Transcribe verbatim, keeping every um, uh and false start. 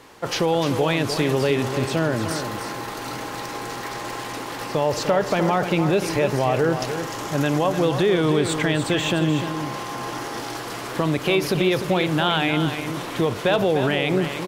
structural and buoyancy-related concerns. So I'll start by marking this headwater, and then what we'll do is transition from the case of E of zero point nine to a bevel ring.